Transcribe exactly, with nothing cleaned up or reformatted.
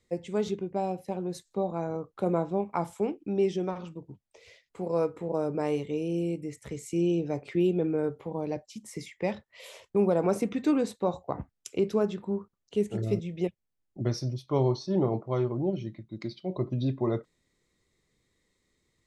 Heu, tu vois, je peux pas faire le sport, heu, comme avant à fond, mais je marche beaucoup pour, heu, pour, heu, m'aérer, déstresser, évacuer, même, heu, pour, heu, la petite, c'est super. Donc voilà, moi, c'est plutôt le sport, quoi. Et toi, du coup, qu'est-ce qui te fait Heu, du bien? bah, c'est du sport aussi, mais on pourra y revenir. J'ai quelques questions. Quand tu dis pour la